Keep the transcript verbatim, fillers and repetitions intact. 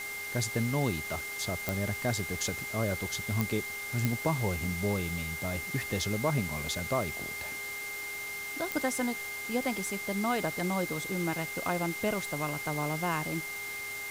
käsite noita saattaa viedä käsitykset ja ajatukset johonkin niin kuin pahoihin voimiin tai yhteisölle vahingolliseen taikuuteen. Onko tässä nyt jotenkin sitten noidat ja noituus ymmärretty aivan perustavalla tavalla väärin?